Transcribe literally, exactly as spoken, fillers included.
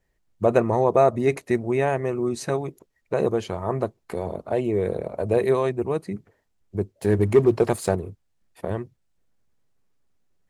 بدل ما هو بقى بيكتب ويعمل ويسوي. لا يا باشا، عندك آه، اي اداة اي اي دلوقتي بت... بتجيب له الداتا في ثانية. فاهم؟